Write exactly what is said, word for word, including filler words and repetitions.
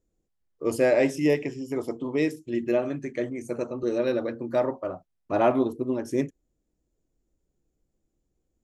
O sea, ahí sí hay que ser sincero. O sea, tú ves literalmente que alguien está tratando de darle la vuelta a un carro para pararlo después de un accidente.